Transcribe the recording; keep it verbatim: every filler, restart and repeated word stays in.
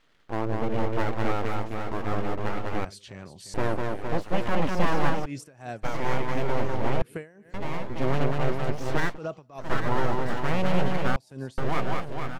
on the podcast channels. So this way kind of sound like we used to have Warfare, joining us to slap it up about the world of training and call center support.